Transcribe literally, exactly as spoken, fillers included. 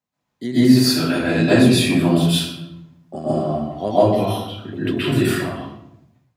Il se révèle l'année suivante, on remporte le Tour des Flandres.